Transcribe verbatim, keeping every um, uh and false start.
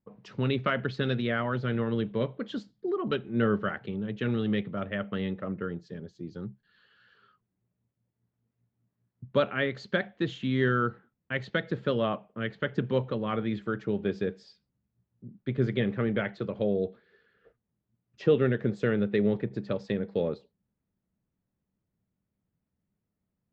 twenty-five percent of the hours I normally book, which is a little bit nerve-wracking. I generally make about half my income during Santa season. But I expect this year, I expect to fill up. I expect to book a lot of these virtual visits because, again, coming back to the whole children are concerned that they won't get to tell Santa Claus.